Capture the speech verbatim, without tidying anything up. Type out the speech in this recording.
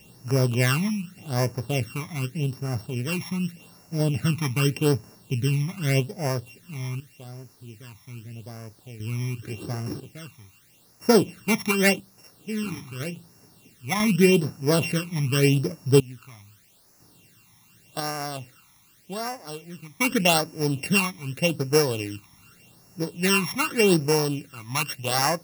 Greg Ryan, our professor of international relations, and Hunter Baker, the Dean of Arts and Science. He is actually one of our political science professors. So, let's get right here, Greg. Why did Russia invade the Ukraine? Uh, well, uh, we can think about intent and capability. There's not really been uh, much doubt